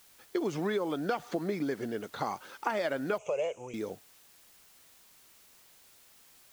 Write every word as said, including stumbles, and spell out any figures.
It was real enough for me living in a car. I had enough of that real.